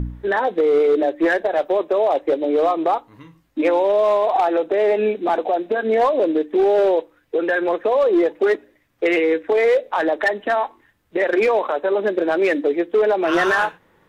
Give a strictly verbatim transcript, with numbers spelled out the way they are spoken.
de la ciudad de Tarapoto hacia Moyobamba. Uh-huh. Llegó al hotel Marco Antonio, donde estuvo, donde almorzó, y después eh, fue a la cancha de Rioja a hacer los entrenamientos. Yo estuve en la mañana ah.